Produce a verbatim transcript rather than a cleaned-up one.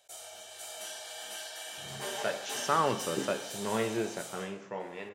such sounds or such noises are coming from, and